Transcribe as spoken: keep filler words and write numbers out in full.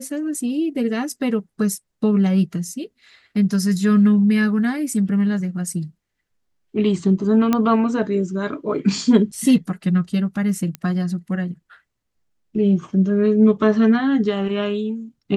esas así delgadas, pero pues pobladitas, ¿sí? Entonces yo no me hago nada y siempre me las dejo así. Listo, entonces no nos vamos a arriesgar hoy. Sí, porque no quiero parecer payaso por allá. Listo, entonces no pasa nada, ya de ahí